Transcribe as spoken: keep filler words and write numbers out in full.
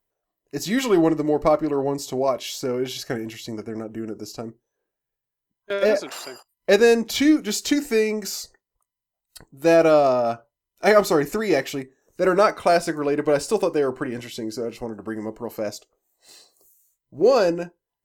It's usually one of the more popular ones to watch, so it's just kind of interesting that they're not doing it this time. Yeah, that's and, interesting. And then two, just two things that, uh, I, I'm sorry, three actually, that are not classic related, but I still thought they were pretty interesting, so I just wanted to bring them up real fast. One